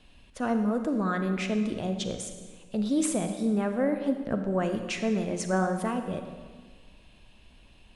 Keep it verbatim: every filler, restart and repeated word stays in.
So I mowed the lawn and trimmed the edges, and he said he never had a boy trim it as well as I did.